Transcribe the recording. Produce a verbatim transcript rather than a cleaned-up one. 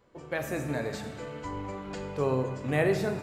Passage narration. तो narration